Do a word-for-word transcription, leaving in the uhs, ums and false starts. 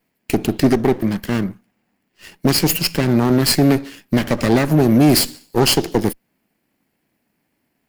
και το τι δεν πρέπει να κάνουμε. Μέσα στους κανόνες είναι να καταλάβουμε εμείς ως εκπαιδευτικοί